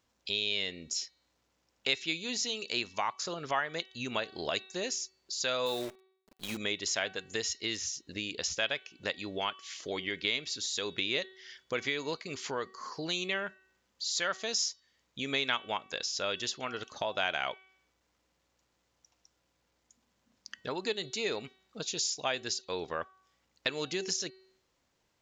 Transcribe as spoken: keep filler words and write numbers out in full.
And if you're using a voxel environment, you might like this. So you may decide that this is the aesthetic that you want for your game, so so be it. But if you're looking for a cleaner surface, you may not want this. So I just wanted to call that out. Now what we're going to do, let's just slide this over, and we'll do this again.